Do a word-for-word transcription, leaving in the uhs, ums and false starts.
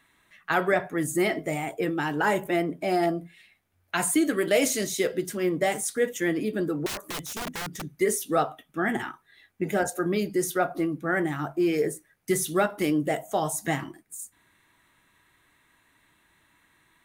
I represent that in my life. And, and I see the relationship between that scripture and even the work that you do to disrupt burnout. Because for me, disrupting burnout is disrupting that false balance.